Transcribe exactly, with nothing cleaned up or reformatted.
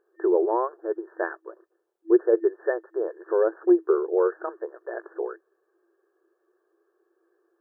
to a long, heavy sapling, which had been fenced in for a sleeper or something of that sort.